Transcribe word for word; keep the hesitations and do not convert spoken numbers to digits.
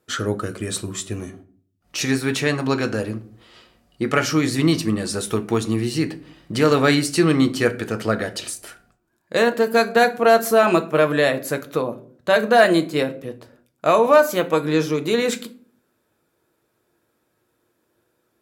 широкое кресло у стены. Чрезвычайно благодарен. И прошу извинить меня за столь поздний визит. Дело воистину не терпит отлагательств. Это когда к праотцам отправляется кто. Тогда не терпит. А у вас, я погляжу, делишки...